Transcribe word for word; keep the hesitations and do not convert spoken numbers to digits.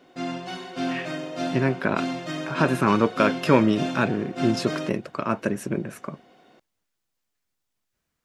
え、なんか、ハゼさんはどっか興味ある飲食店とかあったりするんですか？